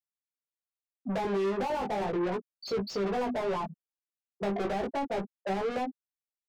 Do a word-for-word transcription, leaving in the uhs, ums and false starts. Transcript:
Damunt de la galeria s'observa la teulada, de coberta de teula